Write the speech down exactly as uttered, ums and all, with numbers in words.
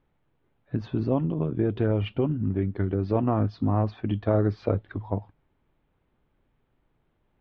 Insbesondere wird der Stundenwinkel der Sonne als Maß für die Tageszeit gebraucht.